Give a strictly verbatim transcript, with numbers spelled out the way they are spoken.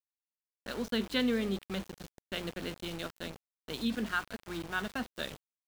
They're also genuinely committed to sustainability, and you're saying they even have a green manifesto.